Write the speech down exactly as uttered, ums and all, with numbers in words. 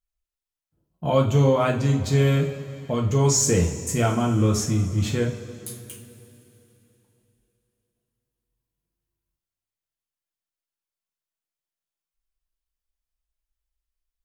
Ọjọ́ Ajé jẹ́ ọjọ́ ọ̀sẹ̀ tí a máa ń lọ sí ibi iṣẹ́.